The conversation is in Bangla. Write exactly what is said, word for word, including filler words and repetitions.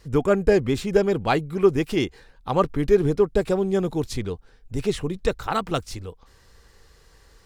দোকানটায় বেশি দামের বাইকগুলো দেখে আমার পেটের ভেতরটা কেমন যেন করছিল। দেখে শরীরটা খারাপ লাগছিল।